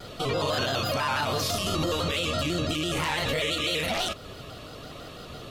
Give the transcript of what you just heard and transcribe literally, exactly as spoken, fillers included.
What a foul, she will make you dehydrated.